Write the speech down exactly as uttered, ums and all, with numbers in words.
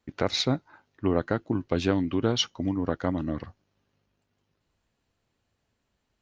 evitar-se, l'huracà colpejà Hondures com un huracà menor.